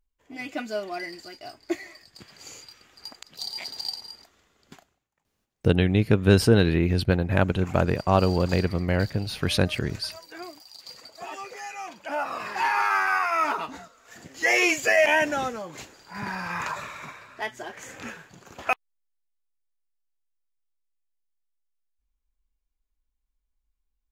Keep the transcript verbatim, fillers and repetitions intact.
And then he comes out of the water and is like, oh. The Nunica vicinity has been inhabited by the Ottawa Native Americans for centuries. Oh, get him! Ah! Jesus! Hand on him! That sucks.